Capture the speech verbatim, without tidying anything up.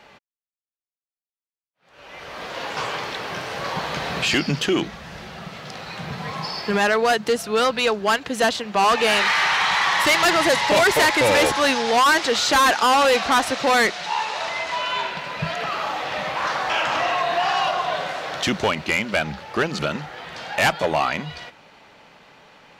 Shooting two. No matter what, this will be a one-possession ball game. Saint Michael's has four oh, seconds to basically launch a shot all the way across the court. Two-point game, Van Grinsven at the line.